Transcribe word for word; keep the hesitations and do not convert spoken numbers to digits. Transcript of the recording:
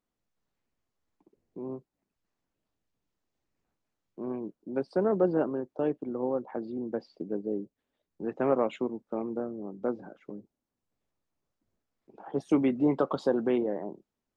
إمم. إمم، بس أنا بازهق من الtype اللي هو الحزين بس ده زي زي تامر عاشور والكلام ده، بازهق شوية. باحسّه بيدّيني طاقة سلبية يعني.